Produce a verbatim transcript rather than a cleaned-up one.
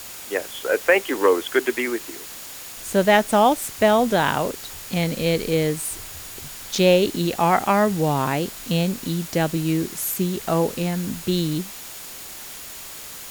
Yes. Uh, thank you, Rose. Good to be with you. So that's all spelled out, and it is J E R R Y N E W C O M B